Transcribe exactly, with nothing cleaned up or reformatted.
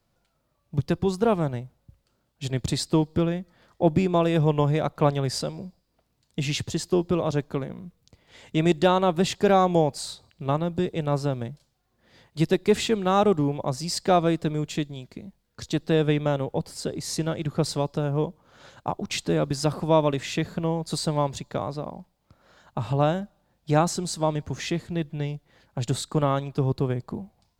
Buďte pozdraveny. Ženy přistoupily, objímali jeho nohy a klaněli se mu. Ježíš přistoupil a řekl jim, je mi dána veškerá moc na nebi i na zemi. Jděte ke všem národům a získávejte mi učedníky. Křtěte je ve jménu Otce i Syna i Ducha Svatého a učte je, aby zachovávali všechno, co jsem vám přikázal. A hle, já jsem s vámi po všechny dny až do skonání tohoto věku.